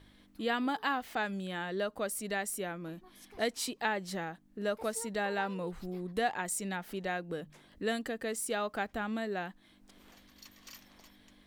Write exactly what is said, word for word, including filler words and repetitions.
Yame afamia le kɔsiɖa sia me. Etsi adza le kɔsiɖa la me ʋu de asi na afi ɖe gbe. Le ŋkeke siawo katã me la,